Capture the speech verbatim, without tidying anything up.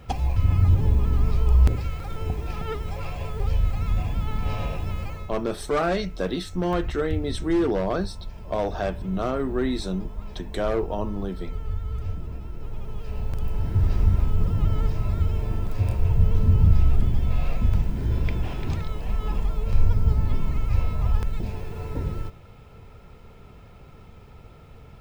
I'm afraid that if my dream is realised, I'll have no reason to go on living.